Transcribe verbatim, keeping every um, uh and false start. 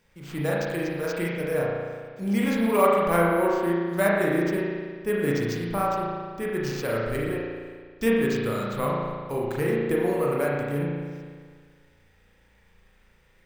i finanskrisen. Hvad skete der der? En lille smule Occupy Wall Street. Hvad blev det til? Det blev til Tea Party. Det blev til Sarah Palin. Det blev til Donald Trump. Okay, dæmonerne vandt igen.